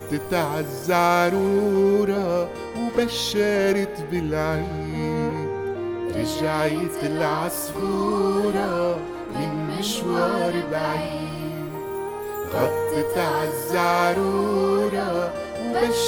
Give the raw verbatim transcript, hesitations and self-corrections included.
تتع الزعرورة وبشرت بالعيد، رجعت العصفورة من مشوار بعيد، غطت عالزعرورة وبشرت